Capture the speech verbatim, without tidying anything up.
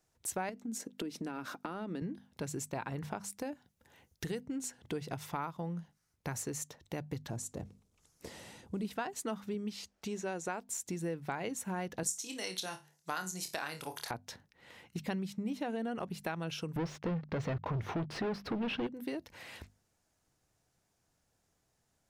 Zweitens durch Nachahmen, das ist der einfachste. Drittens durch Erfahrung, das ist der bitterste. Und ich weiß noch, wie mich dieser Satz, diese Weisheit als Teenager wahnsinnig beeindruckt hat. Ich kann mich nicht erinnern, ob ich damals schon wusste, dass er Konfuzius zugeschrieben wird.